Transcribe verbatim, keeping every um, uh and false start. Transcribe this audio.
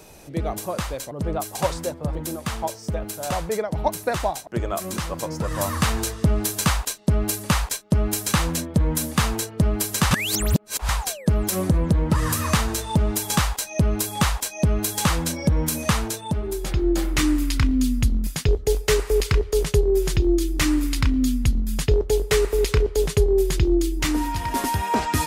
Big up Hot Stepper. Big up Hot Stepper. Bigging up Hot Stepper. Bigging up Hot Stepper. Bigging up Mister Hot Stepper.